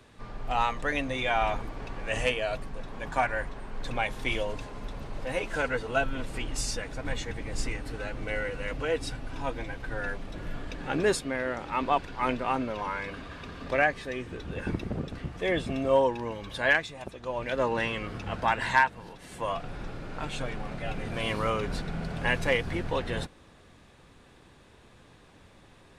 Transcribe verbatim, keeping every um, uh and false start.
I'm bringing the uh, the hay, uh, the cutter to my field. The hay cutter is eleven feet six. I'm not sure if you can see it through that mirror there, but it's hugging the curb. On this mirror, I'm up on, on the line, but actually the, the, there's no room, so I actually have to go another lane about half of a foot. I'll show you when I get on these main roads. And I tell you, people just